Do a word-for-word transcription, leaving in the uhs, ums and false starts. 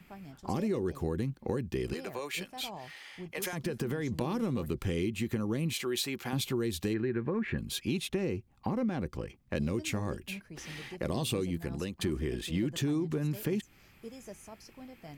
audio recording, or daily devotions. In fact, at the very bottom of the page, you can arrange to receive Pastor Ray's daily devotions each day automatically at no charge. And also, you can link to his YouTube and Facebook. It is a subsequent event